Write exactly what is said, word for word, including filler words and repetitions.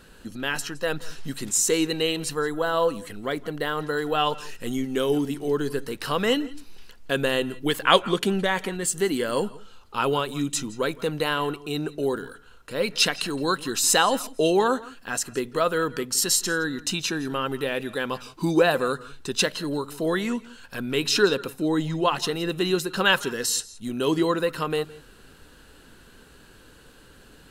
You've mastered them. You can say the names very well. You can write them down very well. And you know the order that they come in. And then without looking back in this video, I want you to write them down in order. Okay? Check your work yourself or ask a big brother, big sister, your teacher, your mom, your dad, your grandma, whoever to check your work for you. And make sure that before you watch any of the videos that come after this, you know the order they come in.